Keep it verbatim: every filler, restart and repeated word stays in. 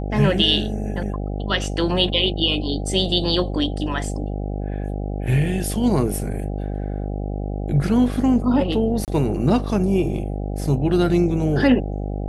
なので、なんか新橋と梅田エリアについでによく行きますね。ええ、そうなんですね。グランフロンはい。ト大阪の中に、そのボルダリングのはい。